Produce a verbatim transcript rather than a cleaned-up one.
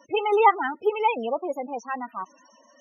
พี่ไม่เรียกนะพี่ไม่เรียกอย่างนี้ว่า presentation นะคะ